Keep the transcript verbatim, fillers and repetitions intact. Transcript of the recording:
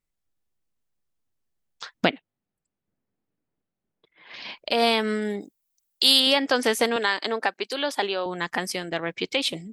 Bueno, em, y entonces en una, en un capítulo salió una canción de Reputation.